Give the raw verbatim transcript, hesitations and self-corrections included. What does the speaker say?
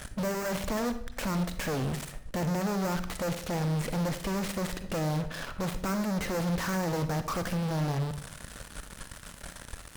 There were still trumped trees that never rocked their stems in the fiercest gale, responding to it entirely by crooking their limbs.